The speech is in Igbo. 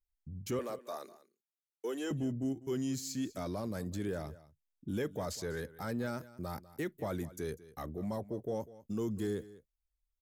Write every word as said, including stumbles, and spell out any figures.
Jonathan, onye bụbu onyeisi ala Naịjirịa, lekwasịrị anya na ịkwalite agụmakwụkwọ n'oge